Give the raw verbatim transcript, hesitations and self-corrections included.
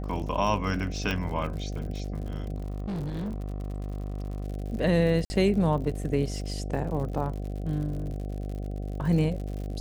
oldu. Aa böyle bir şey mi varmış demiştim yani. Hı hı. Ee, şey muhabbeti değişik işte orada. Hmm. Hani